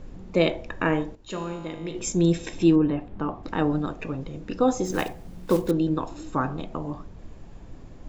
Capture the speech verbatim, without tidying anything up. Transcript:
that I join that makes me feel left out I will not join them because it's like totally not fun at all